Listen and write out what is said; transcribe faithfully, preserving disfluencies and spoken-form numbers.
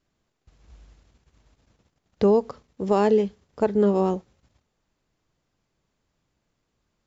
ток вали карнавал